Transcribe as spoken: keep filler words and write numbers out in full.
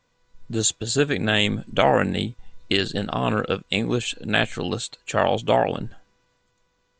The specific name, "darwini", is in honour of English naturalist Charles Darwin.